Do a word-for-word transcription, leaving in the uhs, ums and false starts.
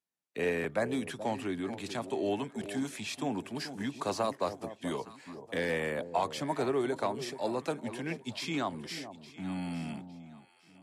Ee, ben de ütü kontrol ediyorum. Geçen hafta oğlum ütüyü fişte unutmuş. Büyük kaza atlattık diyor. Ee, akşama kadar öyle kalmış. Allah'tan ütünün içi yanmış. Hmm.